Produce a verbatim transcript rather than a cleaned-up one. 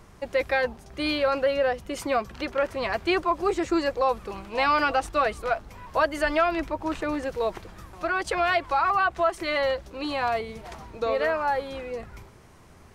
Kad ti onda igraš ti s njom, ti protiv nje, a ti pokušaš uzeti loptu, ne ono da stojiš, odi za njom i pokušaj uzeti loptu. Prvo ćemo ja i Pavla, a poslije Mija i Mirela i Ivine.